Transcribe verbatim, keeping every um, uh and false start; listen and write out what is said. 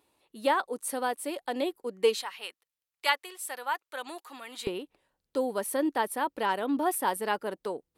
या उत्सवाचे अनेक उद्देश आहेत, त्यातील सर्वात प्रमुख म्हणजे तो वसंताचा प्रारंभ साजरा करतो.